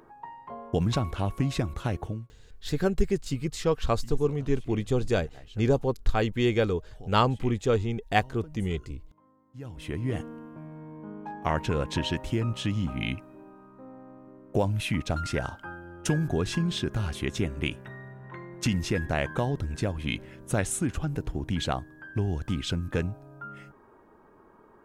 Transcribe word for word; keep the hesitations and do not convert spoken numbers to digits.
我们让它飞向太空。সেখান থেকে চিকিৎসক স্বাস্থ্যকর্মীদের পরিচর্যায় নিরাপদ ঠাঁই পেয়ে গেল নাম পরিচয়হীন একরত্তি মেয়েটি। 药学院，而这只是天之一隅。光绪章下，中国新式大学建立，近现代高等教育在四川的土地上落地生根。